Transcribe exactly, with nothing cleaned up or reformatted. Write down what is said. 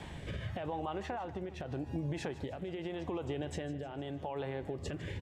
এবং মানুষের আলটিমেট সাধন বিষয় কি, আপনি যে জিনিসগুলো জেনেছেন, জানেন, পড়ালেখা করছেন,